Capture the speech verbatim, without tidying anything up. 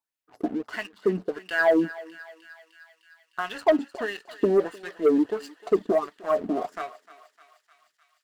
set the intention for the day. I just wanted to share this with you, just to keep you on point of what's up.